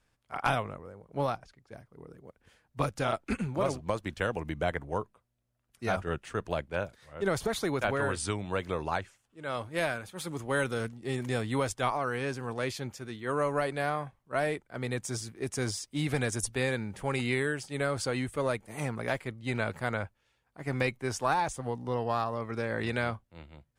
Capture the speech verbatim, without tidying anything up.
I don't know where they went. We'll ask exactly where they went. But uh, what it must be terrible to be back at work yeah. after a trip like that. Right? You know, especially with Have where to resume regular life. You know, yeah, especially with where the you know U S dollar is in relation to the euro right now, right? I mean, it's as it's as even as it's been in twenty years. You know, so you feel like, damn, like I could, you know, kind of, I can make this last a little while over there. You know, mm-hmm.